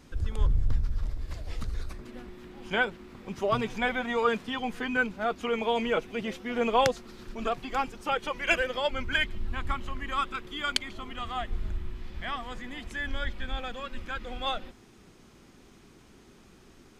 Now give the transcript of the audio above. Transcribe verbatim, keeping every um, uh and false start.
Timo. Schnell. Und vor allem schnell wieder die Orientierung finden, ja, zu dem Raum hier. Sprich, ich spiele den raus und habe die ganze Zeit schon wieder den Raum im Blick. Er kann schon wieder attackieren, gehe schon wieder rein. Ja, was ich nicht sehen möchte in aller Deutlichkeit nochmal.